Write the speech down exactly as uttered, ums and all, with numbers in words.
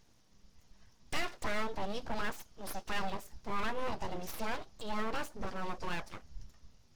Actúa en películas, musicales, programas de televisión y obras de radioteatro.